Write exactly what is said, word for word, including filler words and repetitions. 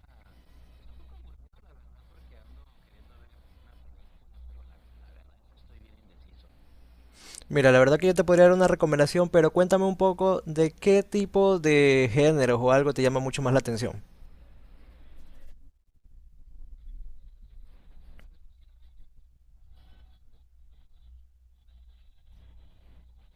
pues un poco aburrido, la verdad, porque ando queriendo ver una película, pero la, la verdad es que estoy bien indeciso. Mira, la verdad que yo te podría dar una recomendación, pero cuéntame un poco de qué tipo de géneros o algo te llama mucho más la atención.